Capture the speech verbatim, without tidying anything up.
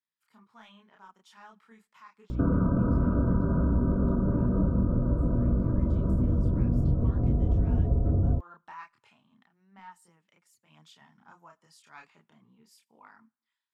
complained about the childproof packaging of the new tablet, encouraging sales reps to market the drug for lower back pain, a massive expansion of what this drug had been used for.